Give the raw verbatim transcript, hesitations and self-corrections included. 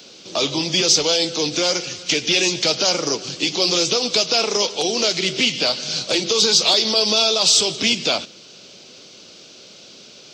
Algún día se va a encontrar que tienen catarro, y cuando les da un catarro o una gripita, entonces, ay mamá, la sopita.